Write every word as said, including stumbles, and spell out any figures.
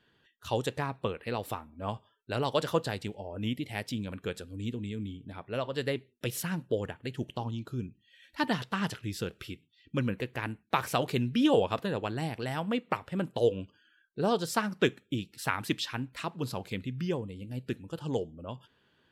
เขาจะกล้าเปิดให้เราฟังเนาะแล้วเราก็จะเข้าใจจริงอ๋อนี้ที่แท้จริงอ่ะมันเกิดจากตรงนี้ตรงนี้ตรงนี้นะครับแล้วเราก็จะได้ไปสร้างโปรดักต์ได้ถูกต้องยิ่งขึ้นถ้า data จาก research ผิดมันเหมือนกับการปักเสาเข็มเบี้ยวครับตั้งแต่วันแรกแล้วไม่ปรับให้มันตรงแล้วเราจะสร้างตึกอีกสามสิบชั้นทับบนเสาเข็มที่เบี้ยวเนี่ยยังไงตึกมันก็ถล่มเนาะ